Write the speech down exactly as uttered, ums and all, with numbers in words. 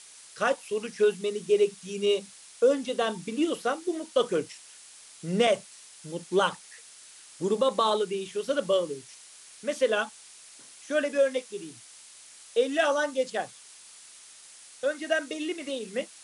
kaç soru çözmeni gerektiğini önceden biliyorsan bu mutlak ölçüt. Net, mutlak. Gruba bağlı değişiyorsa da bağlı ölçüt. Mesela şöyle bir örnek vereyim. elli alan geçer. Önceden belli mi değil mi?